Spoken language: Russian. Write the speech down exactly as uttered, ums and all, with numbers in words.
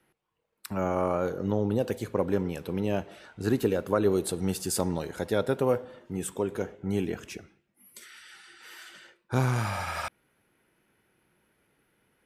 Но у меня таких проблем нет. У меня зрители отваливаются вместе со мной. Хотя от этого нисколько не легче.